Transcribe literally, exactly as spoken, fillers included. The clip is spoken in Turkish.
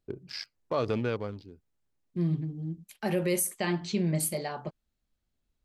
Bazen de yabancı. Hı hı. Arabeskten kim mesela?